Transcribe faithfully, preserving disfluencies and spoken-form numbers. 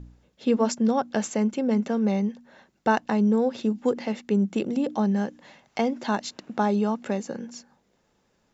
he was not A sentimental man but I know he would have been deeply honoured and touched by your presence